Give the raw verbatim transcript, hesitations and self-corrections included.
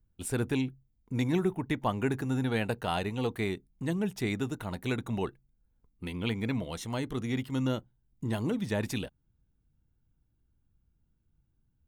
മത്സരത്തിൽ നിങ്ങളുടെ കുട്ടി പങ്കെടുക്കുന്നതിന് വേണ്ട കാര്യങ്ങളൊക്കെ ഞങ്ങൾ ചെയ്തത് കണക്കിലെടുക്കുമ്പോൾ നിങ്ങൾ ഇങ്ങനെ മോശമായി പ്രതികരിക്കുമെന്ന് ഞങ്ങൾ വിചാരിച്ചില്ല.